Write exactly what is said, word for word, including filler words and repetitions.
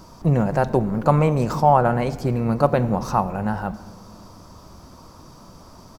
เหนือตาตุ่มมันก็ไม่มีข้อแล้วนะอีกทีนึงมันก็เป็นหัวเข่าแล้วนะครับ